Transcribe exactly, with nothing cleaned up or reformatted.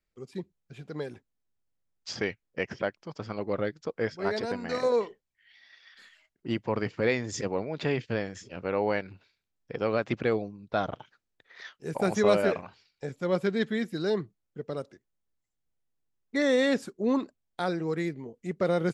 Pero sí, H T M L. Sí, exacto, estás en lo correcto, es Voy H T M L. ganando. Y por diferencia, por mucha diferencia, pero bueno, te toca a ti preguntar. Esta Vamos sí a va a ver. ser, esta va a ser difícil, ¿eh? Prepárate. ¿Qué es un algoritmo? Y para